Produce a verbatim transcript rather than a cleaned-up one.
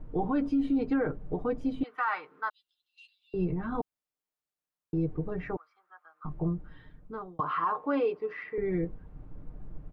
我会继续，就是我会继续在那边生意，然后也不会是我现在的老公。那我还会就是